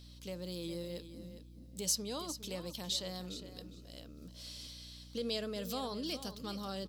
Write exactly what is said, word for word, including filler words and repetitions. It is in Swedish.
upplever är ju det som jag upplever kanske blir mer och mer vanligt, att man har